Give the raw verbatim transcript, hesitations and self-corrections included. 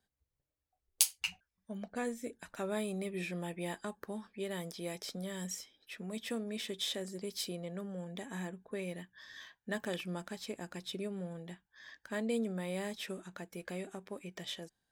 Omukazi akaba aine ebijuma bya apo by'erangi ya kinyaatsi. Kimwe ky'omu maisho kishazire kiine n'omunda aharikwera n'akajuma kakye akakiri omunda kandi enyima yaakyo akateekayo apo etashazire.